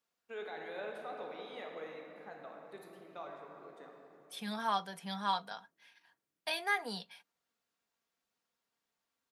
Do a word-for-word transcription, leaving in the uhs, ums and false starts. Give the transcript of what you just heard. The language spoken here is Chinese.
是感觉刷抖音也会看到，就是听到这首歌这样。挺好的，挺好的。哎，那你